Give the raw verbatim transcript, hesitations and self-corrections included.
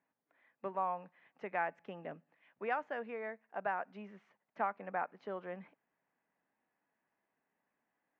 belong to God's kingdom. We also hear about Jesus talking about the children